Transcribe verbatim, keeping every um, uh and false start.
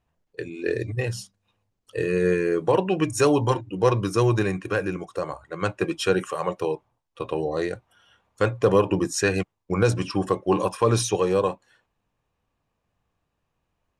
ال- الناس. آه، برضو بتزود برضو برضو بتزود الانتماء للمجتمع لما انت بتشارك في اعمال تو- تطوعيه. فانت برضو بتساهم، والناس بتشوفك، والاطفال الصغيره